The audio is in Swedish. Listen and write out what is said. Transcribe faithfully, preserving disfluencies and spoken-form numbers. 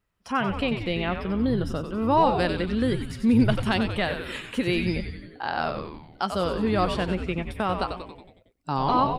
tanken kring autonomin och sånt, det var väldigt likt mina tankar kring uh, alltså hur jag känner kring att föda. Ja.